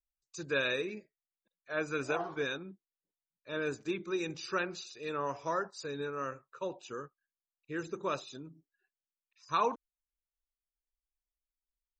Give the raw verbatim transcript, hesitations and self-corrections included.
today as it has ever been, and as deeply entrenched in our hearts and in our culture. Here's the question. How